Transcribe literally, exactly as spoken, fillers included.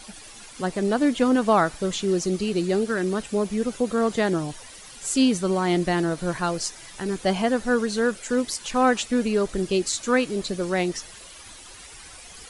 like another Joan of Arc, though she was indeed a younger and much more beautiful girl general, seized the lion banner of her house, and at the head of her reserve troops charged through the open gate straight into the ranks